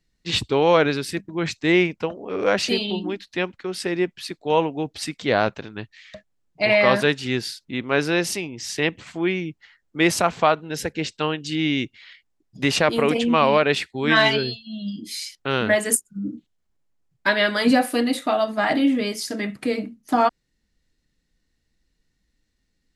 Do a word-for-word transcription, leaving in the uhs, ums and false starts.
de histórias, eu sempre gostei, então eu achei por Sim, muito tempo que eu seria psicólogo ou psiquiatra, né? Por é, causa disso. E, mas assim, sempre fui meio safado nessa questão de deixar para a última entendi. hora as coisas. Mas, Ah, mas assim, a minha mãe já foi na escola várias vezes também, porque falava